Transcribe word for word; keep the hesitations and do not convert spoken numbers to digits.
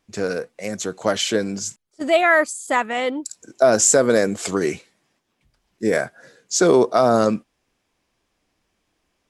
to answer questions. So they are seven. Uh, seven and three. Yeah. So um,